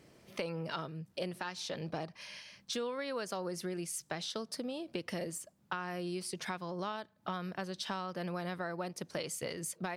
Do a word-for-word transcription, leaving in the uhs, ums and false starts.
thing um, in fashion, but jewelry was always really special to me because I used to travel a lot um, as a child, and whenever I went to places, my